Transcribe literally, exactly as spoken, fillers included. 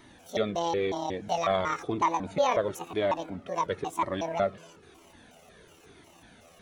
de, de la Junta de Andalucía, el Consejo de Agricultura, Pesca y Desarrollo Rural.